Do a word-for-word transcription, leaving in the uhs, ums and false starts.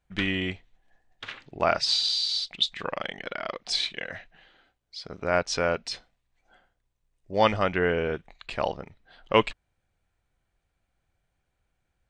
be less. Just drawing it out here. So that's at one hundred Kelvin. Okay.